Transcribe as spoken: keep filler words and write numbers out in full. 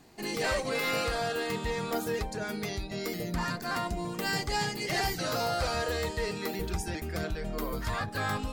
Yawe arende maseta mendi akamuna jani dejo karende lili tusekale gozo.